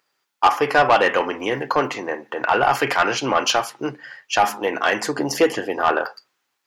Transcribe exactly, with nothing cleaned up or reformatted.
Afrika war der dominierende Kontinent, denn alle afrikanischen Mannschaften schafften den Einzug ins Viertelfinale.